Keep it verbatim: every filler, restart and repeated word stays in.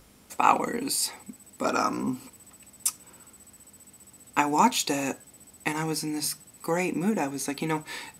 hours. But, um, I watched it, and I was in this great mood. I was like, you know,